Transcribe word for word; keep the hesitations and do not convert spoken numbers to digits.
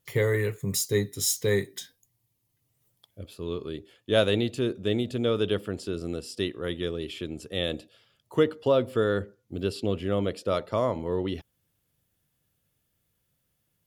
carry it from state to state. Absolutely. Yeah, they need to they need to know the differences in the state regulations. And quick plug for medicinal genomics dot com, where we